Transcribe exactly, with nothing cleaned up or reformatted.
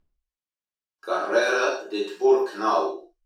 Carrera de Tburknau.